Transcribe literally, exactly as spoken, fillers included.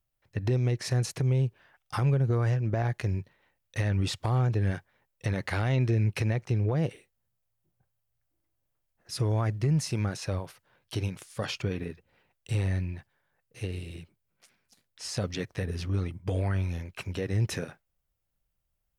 that didn't make sense to me, I'm going to go ahead and back and, and respond in a, in a kind and connecting way. So I didn't see myself getting frustrated in a subject that is really boring and can get into